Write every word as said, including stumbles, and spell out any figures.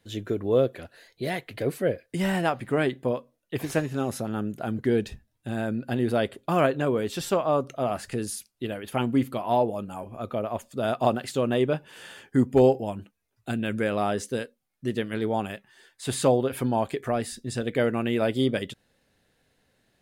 as a good worker, yeah, I could go for it. Yeah, that'd be great. But if it's anything else, then I'm I'm good. Um, and he was like, all right, no worries. Just thought I'd, I'd ask because, you know, it's fine. We've got our one now. I got it off the, our next door neighbour who bought one and then realised that they didn't really want it. So sold it for market price instead of going on like eBay.